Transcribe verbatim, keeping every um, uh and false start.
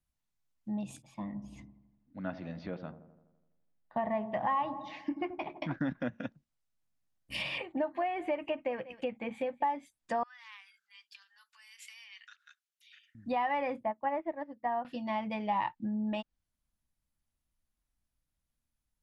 Miss Sans. Una silenciosa. Correcto. Ay, no puede ser que te, que te sepas todas, Nacho, no puede ser. Ya a ver esta, ¿cuál es el resultado final de la